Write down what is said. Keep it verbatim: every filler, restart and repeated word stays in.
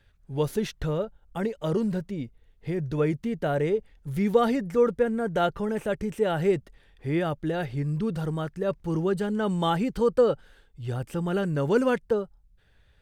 वसिष्ठ आणि अरुंधती हे द्वैती तारे विवाहित जोडप्यांना दाखवण्यासाठीचे आहेत हे आपल्या हिंदू धर्मातल्या पूर्वजांना माहीत होतं याचं मला नवल वाटतं.